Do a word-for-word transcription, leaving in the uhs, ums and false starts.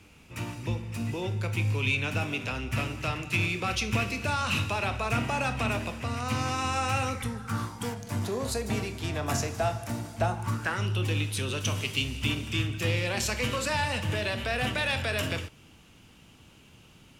Bocca piccolina, dammi tan tan tan, ti baci in quantità, para para para para papà. Tu, tu, tu sei birichina ma sei ta, ta, tanto deliziosa, ciò che ti, ti, ti interessa che cos'è? Pere, pere, pere, pere, pere.